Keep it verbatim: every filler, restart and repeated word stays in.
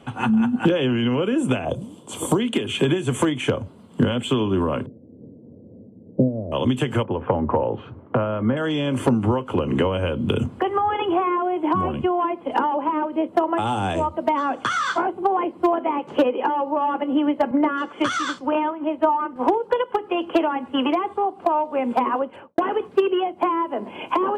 Yeah, I mean, what is that? It's freakish. It is a freak show. You're absolutely right. Well, let me take a couple of phone calls. Uh, Marianne from Brooklyn, go ahead. Good morning, Howard. Hi, morning. George. Oh, Howard, there's so much Hi. to talk about. First of all, I saw that kid, oh, Robin. He was obnoxious. He was wailing his arms. Who's going to put their kid on T V? That's all programmed, Howard. Why would C B S have him? Howard.